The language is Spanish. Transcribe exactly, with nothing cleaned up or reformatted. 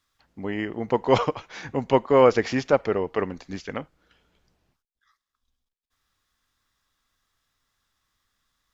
Muy, un poco, un poco sexista, pero, pero me entendiste, ¿no?